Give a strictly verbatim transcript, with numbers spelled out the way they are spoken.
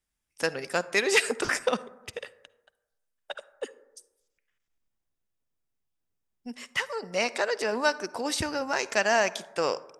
たのに買ってるじゃんとか思って。うん、多分ね、彼女はうまく交渉が上手いから、きっと